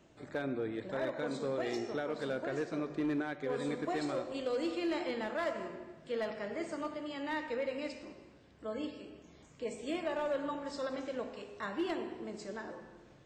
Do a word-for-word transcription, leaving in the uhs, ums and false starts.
Explicando y está claro, dejando en claro que la alcaldesa no tiene nada que ver en este tema. Y lo dije en la, en la radio, que la alcaldesa no tenía nada que ver en esto. Lo dije, que si he agarrado el nombre solamente lo que habían mencionado.